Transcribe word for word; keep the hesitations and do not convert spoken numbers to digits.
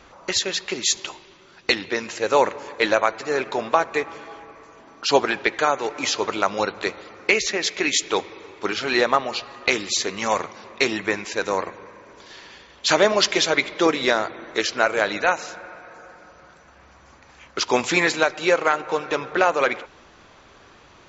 Eso es Cristo, el vencedor en la batalla del combate sobre el pecado y sobre la muerte. Ese es Cristo, por eso le llamamos el Señor, el vencedor. Sabemos que esa victoria es una realidad. Los confines de la tierra han contemplado la victoria.